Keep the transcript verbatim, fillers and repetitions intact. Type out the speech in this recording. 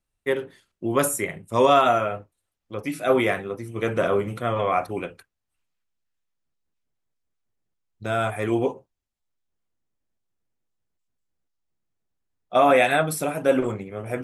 وبس يعني. فهو لطيف قوي يعني، لطيف بجد قوي، ممكن ابقى ابعته لك. ده حلو بقى. اه يعني انا بصراحه ده لوني، ما بحبش